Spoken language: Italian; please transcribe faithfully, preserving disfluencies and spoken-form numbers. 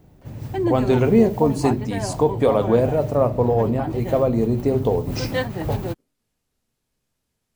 Quando il re acconsentì, scoppiò la guerra tra la Polonia e i cavalieri teutonici.